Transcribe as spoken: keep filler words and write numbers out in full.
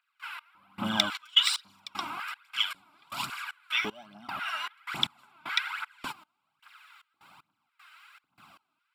Uh, which is, you know, figure that out.